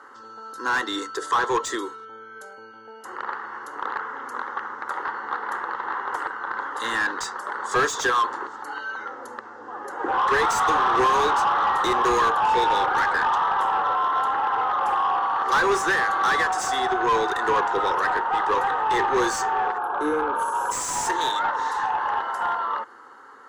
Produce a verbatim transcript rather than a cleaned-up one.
ninety to five oh two. And first jump breaks the world indoor pole vault record. I was there. I got to see the world indoor pole vault record be broken. It was insane.